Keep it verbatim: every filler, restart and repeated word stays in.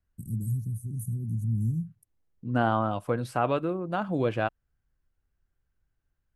A da Rita foi no sábado de manhã? Não, não, foi no sábado na rua já.